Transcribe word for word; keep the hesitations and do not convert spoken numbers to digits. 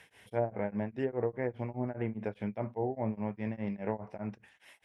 O sea, realmente yo creo que eso no es una limitación tampoco cuando uno tiene dinero bastante.